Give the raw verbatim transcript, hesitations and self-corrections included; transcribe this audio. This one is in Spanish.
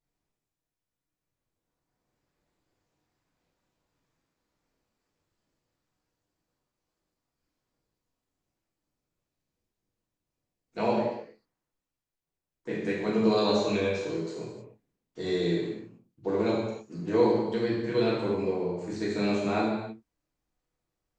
No, te, te encuentro toda la razón en eso, de hecho. Eh, por lo menos yo, yo que fui con arco cuando fui seleccionado nacional,